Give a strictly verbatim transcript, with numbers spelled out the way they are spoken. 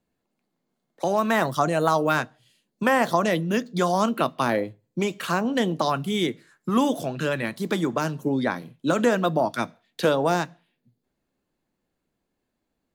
เพราะว่าแม่ของเขาเนี่ยเล่าว่าแม่เขาเนี่ยนึกย้อนกลับไปมีครั้งหนึ่งตอนที่ลูกของเธอเนี่ยที่ไปอยู่บ้านครูใหญ่แล้วเดินมาบอกกับเธอว่า